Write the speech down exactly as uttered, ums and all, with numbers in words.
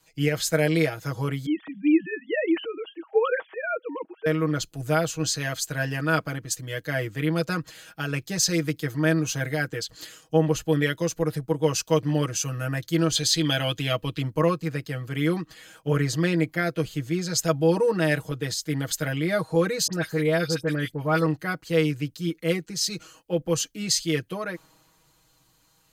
Η Αυστραλία θα χορηγήσει βίζες για είσοδο στη χώρα σε άτομα που θέλουν να σπουδάσουν σε αυστραλιανά πανεπιστημιακά ιδρύματα, αλλά και σε ειδικευμένους εργάτες. Ο Ομοσπονδιακός Πρωθυπουργός Σκοτ Μόρισον ανακοίνωσε σήμερα ότι από την πρώτη Δεκεμβρίου ορισμένοι κάτοχοι βίζας θα μπορούν να έρχονται στην Αυστραλία χωρίς να χρειάζεται να υποβάλουν κάποια ειδική αίτηση όπως ίσχυε τώρα.